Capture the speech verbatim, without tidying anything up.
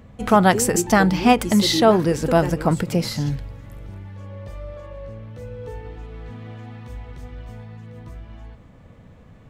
products that stand head and shoulders above the competition.